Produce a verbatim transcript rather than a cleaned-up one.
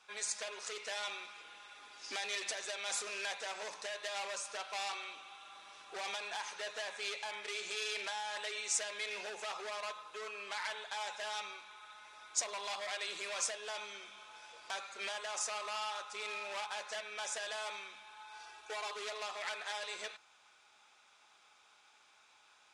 مسك الختام من التزم سنته اهتدى واستقام ومن أحدث في أمره ما ليس منه فهو رد مع الآثام. صلى الله عليه وسلم أكمل صلاة وأتم سلام، ورضي الله عن آله